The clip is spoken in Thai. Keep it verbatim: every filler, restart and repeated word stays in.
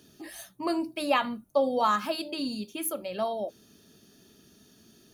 มึงเตรียมตัวให้ดีที่สุดในโลก